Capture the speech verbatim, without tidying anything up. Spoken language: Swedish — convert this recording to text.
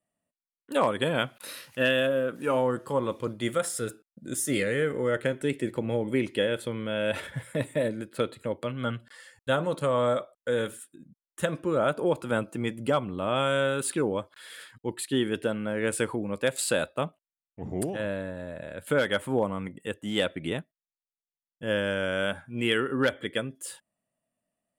Ja, det kan jag. Eh, jag har kollat på diverse serier och jag kan inte riktigt komma ihåg vilka som eh, är lite trött i knoppen. Men däremot har jag eh, temporärt återvänt till mitt gamla eh, skrå och skrivit en recension åt F Z. Eh, föga förvånande ett J R P G. Eh, Near Replicant.